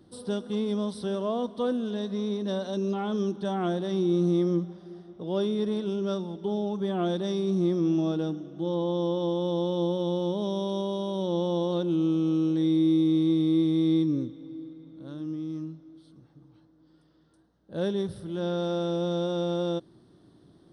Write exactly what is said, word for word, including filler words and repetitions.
استقيم صراط الذين أنعمت عليهم غير المغضوب عليهم ولا الضالين آمين. ألف لام